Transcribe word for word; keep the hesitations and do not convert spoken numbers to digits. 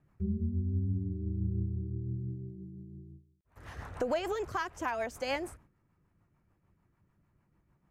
The Waveland Clock Tower stands